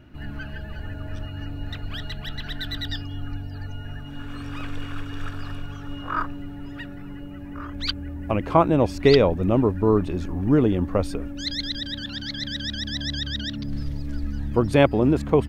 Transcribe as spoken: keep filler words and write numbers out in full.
On a continental scale, the number of birds is really impressive. For example, in this coastal